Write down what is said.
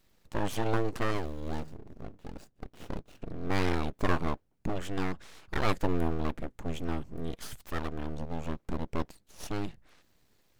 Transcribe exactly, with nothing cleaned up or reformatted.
Zielonka jest dwudziestego trzeciego maja, trochę późno, ale jak to mówią, lepiej późno niż wcale. Miałem za dużo perypetii dzisiaj.